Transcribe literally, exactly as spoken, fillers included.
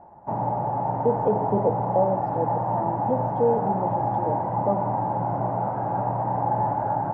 Its exhibits illustrate the town's history and the history of Soma.